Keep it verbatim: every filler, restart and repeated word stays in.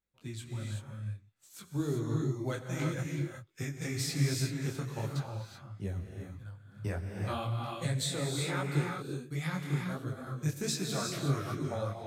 these women through what they they, they see as a difficult time. Yeah. Yeah. yeah. Um, and so we have to we have to remember that this is our true calling.